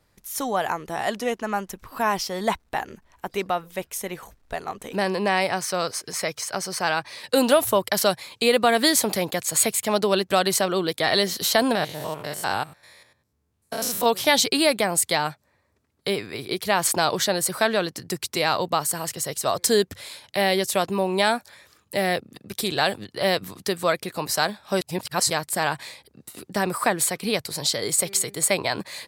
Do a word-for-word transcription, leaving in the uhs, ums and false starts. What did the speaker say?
ett sår antar jag. Eller du vet när man typ skär sig i läppen. Att det bara växer ihop eller någonting. Men nej, alltså sex, alltså så här, undrar om folk, alltså är det bara vi som tänker att så, sex kan vara dåligt, bra, det är så jävla olika. Eller känner vi så här, alltså, folk kanske är ganska i kräsna och känner sig själva lite duktiga och bara så här ska sex vara. Typ, eh, jag tror att många eh, killar, eh, typ våra killkompisar har ju haft så här, det här med självsäkerhet hos en tjej, sexigt i sängen.